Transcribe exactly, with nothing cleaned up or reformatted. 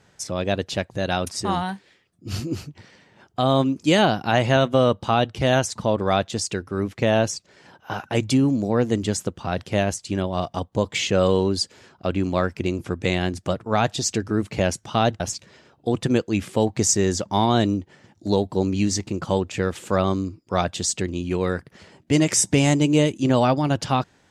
So I got to check that out soon. um, yeah, I have a podcast called Rochester Groovecast. Uh, I do more than just the podcast. You know, I'll, I'll book shows. I'll do marketing for bands. But Rochester Groovecast podcast ultimately focuses on local music and culture from Rochester, New York. Been expanding it. You know, I want to talk